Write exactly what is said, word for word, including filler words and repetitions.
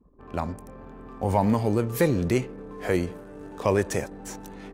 land. Og vannet holder veldig høy kvalitet.